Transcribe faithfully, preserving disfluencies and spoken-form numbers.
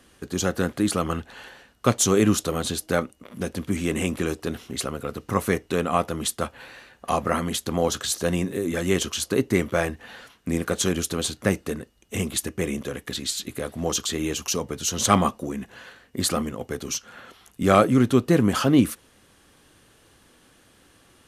Että jos ajatellaan, että islamhan katsoo edustavansa sitä näiden pyhien henkilöiden, islamilaisten profeettojen Aatamista, Abrahamista, Mooseksesta ja, niin, ja Jeesuksesta eteenpäin, niin katsoo edustavansa näiden henkistä perintöä, eli siis ikään kuin Mooseksen ja Jeesuksen opetus on sama kuin islamin opetus. Ja juuri tuo termi hanif